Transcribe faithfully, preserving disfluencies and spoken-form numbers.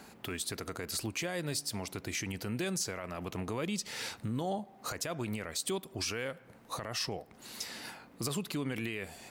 То есть это какая-то случайность, может, это еще не тенденция, рано об этом говорить, но хотя бы не растет уже хорошо. За сутки умерли